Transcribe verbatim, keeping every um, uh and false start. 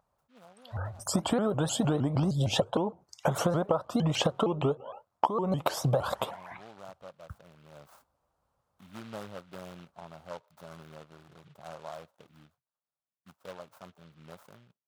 Située au-dessus de l'église du château, elle faisait partie du château de Königsberg. You may have been on a health journey over your entire life that you, you feel like something's missing,